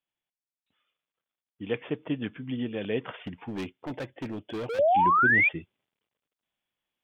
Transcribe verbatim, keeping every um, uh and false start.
Il acceptait de publier la lettre s'il pouvait contacter l'auteur et qu'il le connaissait.